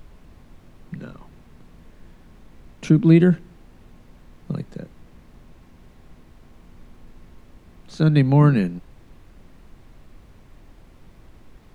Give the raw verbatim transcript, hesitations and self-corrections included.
No. Troop leader? I like that. Sunday morning.